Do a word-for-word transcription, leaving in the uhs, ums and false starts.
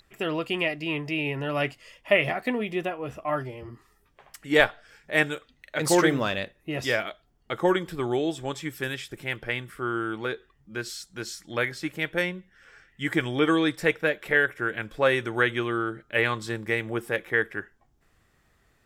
they're looking at D and D and they're like, hey, how can we do that with our game? Yeah, and, and streamline it. Yes. Yeah, according to the rules, once you finish the campaign for li- this this legacy campaign, you can literally take that character and play the regular Aeon's End game with that character.